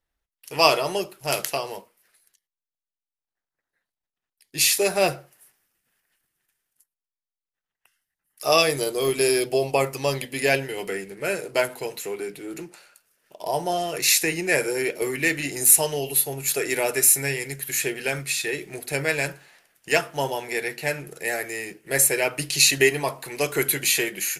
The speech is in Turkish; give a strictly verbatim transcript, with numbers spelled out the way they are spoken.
Var ama ha tamam. İşte ha aynen öyle bombardıman gibi gelmiyor beynime. Ben kontrol ediyorum. Ama işte yine de öyle bir insanoğlu sonuçta iradesine yenik düşebilen bir şey. Muhtemelen yapmamam gereken yani mesela bir kişi benim hakkımda kötü bir şey düşünüyor.